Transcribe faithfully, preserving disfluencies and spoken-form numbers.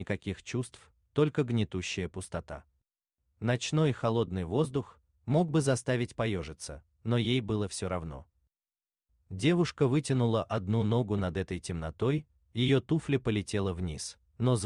никаких чувств, только гнетущая пустота. Ночной холодный воздух мог бы заставить поежиться, но ей было все равно. Девушка вытянула одну ногу над этой темнотой, ее туфля полетела вниз, но